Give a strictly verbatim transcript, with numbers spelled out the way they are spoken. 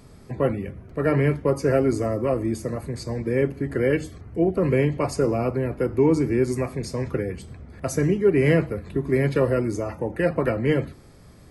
companhia. O pagamento pode ser realizado à vista na função débito e crédito ou também parcelado em até doze vezes na função crédito. A CEMIG orienta que o cliente, ao realizar qualquer pagamento,